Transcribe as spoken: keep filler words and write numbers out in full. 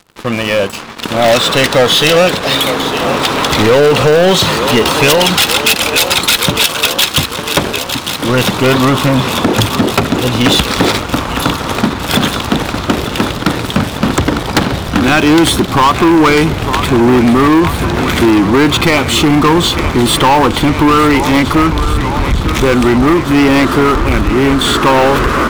from the edge. Now let's take our sealant. The old holes get filled with good roofing adhesive. That is the proper way to remove the ridge cap shingles, install a temporary anchor, then remove the anchor and reinstall